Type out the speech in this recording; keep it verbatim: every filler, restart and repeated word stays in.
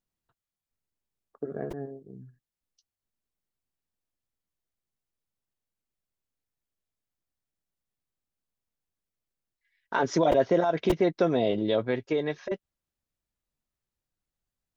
Eh, Anzi, guarda, te l'architetto meglio, perché in effetti